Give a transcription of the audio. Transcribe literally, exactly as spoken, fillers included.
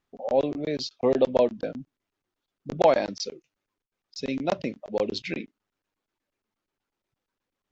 always heard about them, the boy answered, saying nothing about his dream.